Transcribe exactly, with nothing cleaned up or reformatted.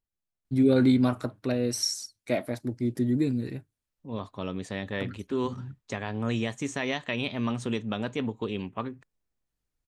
jual di marketplace kayak Facebook gitu juga nggak ya? Wah, kalau misalnya kayak gitu, cara ngeliat sih saya kayaknya emang sulit banget ya buku impor.